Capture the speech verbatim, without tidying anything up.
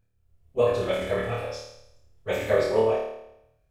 Welcome to the Refugee Recovery Podcast. Refugee Recovery is worldwide.